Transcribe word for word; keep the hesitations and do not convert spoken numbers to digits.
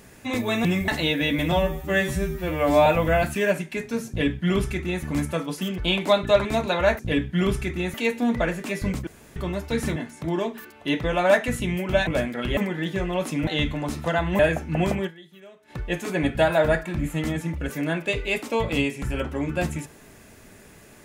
muy bueno, eh, de menor precio te lo va a lograr hacer, así que esto es el plus que tienes con estas bocinas. En cuanto a algunas, la verdad, el plus que tienes, que esto me parece que es un plus. No estoy seguro, eh, pero la verdad que simula, en realidad es muy rígido, no lo simula, eh, como si fuera muy, muy muy rígido. Esto es de metal, la verdad que el diseño es impresionante. Esto, eh, si se lo preguntan, si